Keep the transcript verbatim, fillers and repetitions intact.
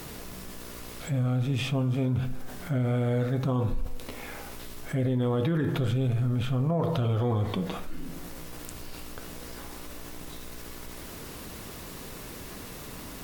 ja siis on siin rida erinevaid üritusi, mis on noortele suunatud.